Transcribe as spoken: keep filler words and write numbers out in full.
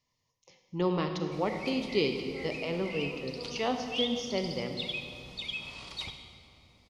No matter what they did, the elevator just didn't send them.